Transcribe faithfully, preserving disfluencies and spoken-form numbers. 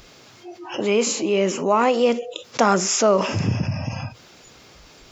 This is why it does so.